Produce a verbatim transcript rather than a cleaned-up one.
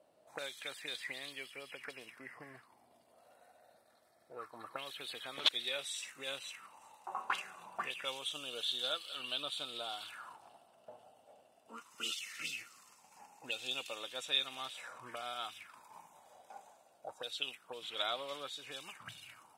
Está casi a cien, yo creo que está calientísimo. Pero como estamos festejando que ya, ya, ya acabó su universidad, al menos en la... Ya se vino para la casa, ya nomás va a hacer su posgrado o algo así se llama.